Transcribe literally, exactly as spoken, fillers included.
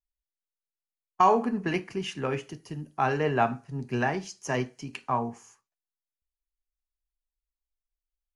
Augenblicklich leuchteten alle Lampen gleichzeitig auf.